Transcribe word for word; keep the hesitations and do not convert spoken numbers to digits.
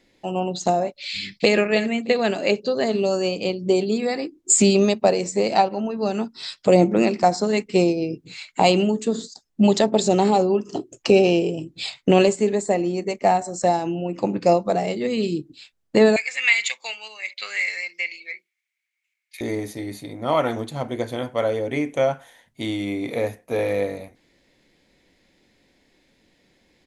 uno no sabe. Pero realmente, bueno, esto de lo del delivery sí me parece algo muy bueno. Por ejemplo, en el caso de que hay muchos, muchas personas adultas que no les sirve salir de casa, o sea, muy complicado para ellos y de verdad que se me ha hecho cómodo esto de- del delivery. Sí, sí, sí. No, bueno, hay muchas aplicaciones para ahí ahorita y este...